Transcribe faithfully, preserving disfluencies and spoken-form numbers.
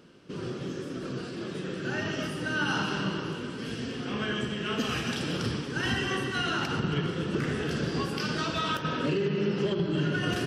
Rincontro